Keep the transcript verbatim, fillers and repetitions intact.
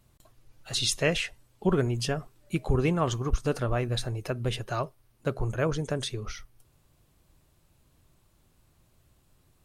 Assisteix, organitza i coordina els grups de treball de sanitat vegetal de conreus intensius.